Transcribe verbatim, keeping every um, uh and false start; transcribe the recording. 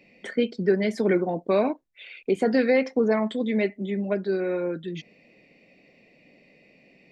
trait qui donnait sur le Grand Port. Et ça devait être aux alentours du, mai- du mois de, de